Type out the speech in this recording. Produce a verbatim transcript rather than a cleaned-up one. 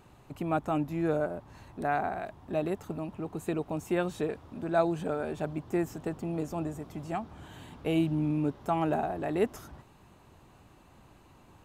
qui m'a tendu euh, la, la lettre. Donc c'est le concierge de là où j'habitais, c'était une maison des étudiants, et il me tend la, la lettre.